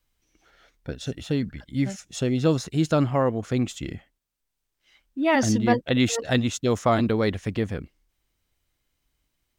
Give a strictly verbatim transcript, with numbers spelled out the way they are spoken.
But so, so you've so he's obviously he's done horrible things to you. Yes, and you but and you and you still find a way to forgive him.